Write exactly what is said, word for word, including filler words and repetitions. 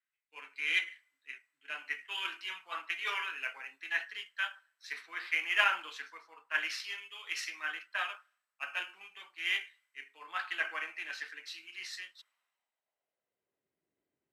porque eh, durante todo el tiempo anterior de la cuarentena estricta se fue generando, se fue fortaleciendo ese malestar a tal punto que eh, por más que la cuarentena se flexibilice,